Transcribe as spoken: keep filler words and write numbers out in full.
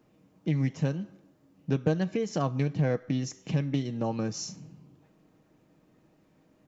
In return, the benefits of new therapies can be enormous.